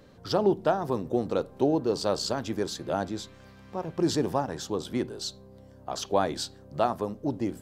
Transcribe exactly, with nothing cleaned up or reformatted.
já lutavam contra todas as adversidades para preservar as suas vidas, as quais davam o devido